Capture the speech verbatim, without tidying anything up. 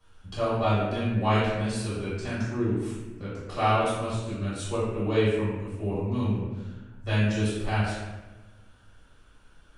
Tell by the dim whiteness of the tenth roof that the clouds must have been swept away from before the moon, then just passing.